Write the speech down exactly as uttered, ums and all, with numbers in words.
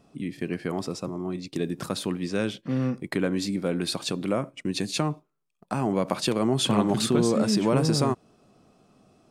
il fait référence à sa maman, il dit qu'il a des traces sur le visage mmh. et que la musique va le sortir de là. Je me dis tiens, ah on va partir vraiment sur un, un morceau passé, assez voilà, c'est ça.